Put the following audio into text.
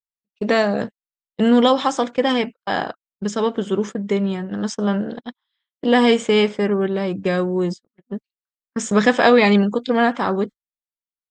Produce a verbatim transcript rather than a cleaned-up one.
كده، إنه لو حصل كده هيبقى بسبب ظروف الدنيا، إن مثلًا اللي هيسافر واللي هيتجوّز وكده، بس باخاف أوي يعني من كتر ما أنا اتعودت.